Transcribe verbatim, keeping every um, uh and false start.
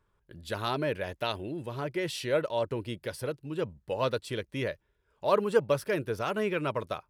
جہاں میں رہتا ہوں وہاں کے شیرڈ آٹو کی کثرت مجھے بہت اچھی لگتی ہے اور مجھے بس کا انتظار نہیں کرنا پڑتا۔